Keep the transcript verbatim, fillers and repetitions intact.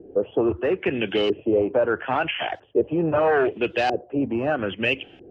so that they can negotiate better contracts. If you know that that P B M is making